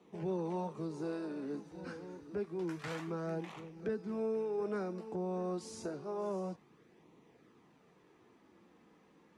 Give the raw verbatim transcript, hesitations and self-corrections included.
بغضت بگو به من بدونم قصه ها